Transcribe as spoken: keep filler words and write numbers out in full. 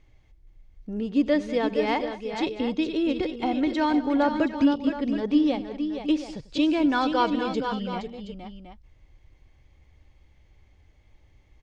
मिगी दस्सेआ गेआ ऐ जे एह्दे हेठ ऐमेज़ान कोला बड्डी इक नदी ऐ। एह् सच्चें गै नाकाबले यकीन ऐ!